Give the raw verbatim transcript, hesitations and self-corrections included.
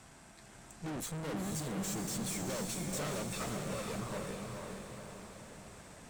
陆聪的遗境是提取药品加完他们的良好人。